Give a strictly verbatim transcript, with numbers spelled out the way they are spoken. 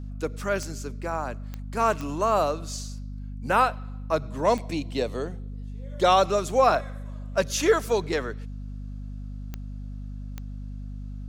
the presence of God. God loves not a grumpy giver. God loves what? A cheerful giver.